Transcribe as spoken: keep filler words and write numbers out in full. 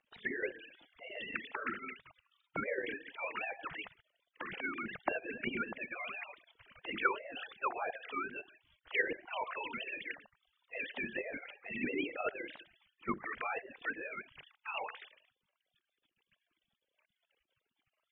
Spirit and his crew. Mary, home actively. From whom seven demons had gone out. And Joanna, the wife of Chuza, Herod's household manager. And Susanna, and many others, who provided for them house